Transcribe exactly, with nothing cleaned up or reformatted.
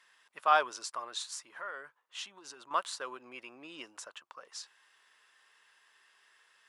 If I was astonished to see her, she was as much so in meeting me in such a place.